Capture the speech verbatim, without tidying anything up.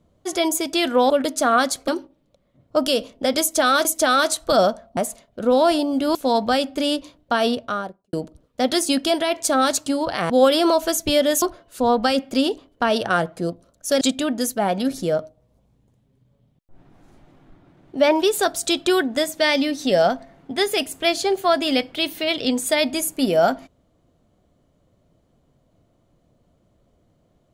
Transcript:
density rho equal to charge per, okay, that is charge charge per as rho into four by three pi r cube. That is, you can write charge q as volume of a sphere is four by three pi r cube. So substitute this value here. When we substitute this value here, this expression for the electric field inside the sphere